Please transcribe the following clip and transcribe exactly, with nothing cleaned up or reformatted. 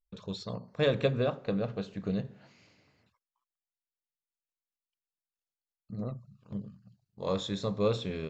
pas trop simple. Après, il y a le Cap-Vert. Cap-Vert, je sais pas si tu connais. Non. Mm. Ouais, c'est sympa, c'est